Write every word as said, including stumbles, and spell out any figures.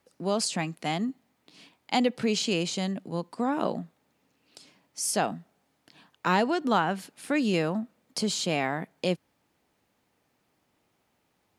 will strengthen and appreciation will grow. So I would love for you to share if